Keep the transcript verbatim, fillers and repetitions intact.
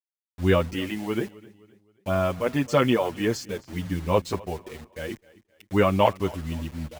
we are dealing with it. Uh, but it's only obvious that we do not support M K. We are not with Winnie Mda.